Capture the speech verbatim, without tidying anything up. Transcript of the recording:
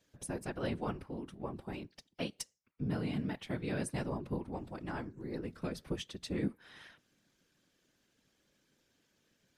episodes, I believe. One pulled one point eight million Metro viewers, the other one pulled one point nine, really close push to two.